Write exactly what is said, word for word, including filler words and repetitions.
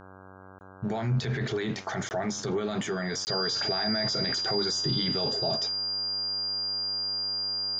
One typically confronts the villain during the story's climax and exposes the evil plot.